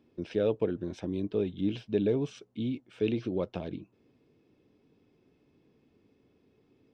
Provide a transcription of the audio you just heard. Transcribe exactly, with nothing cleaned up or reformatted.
influenciado por el pensamiento de Gilles Deleuze y Félix Guattari.